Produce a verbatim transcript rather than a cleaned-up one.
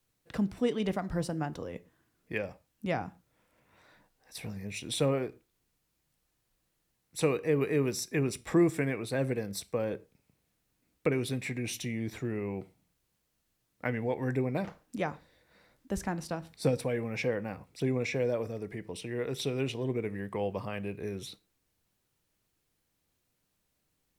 completely different person mentally. Yeah. Yeah. That's really interesting. So, so it it was it was proof and it was evidence, but but it was introduced to you through, I mean, what we're doing now. Yeah. This kind of stuff. So that's why you want to share it now. So you want to share that with other people. So you're so there's a little bit of your goal behind it is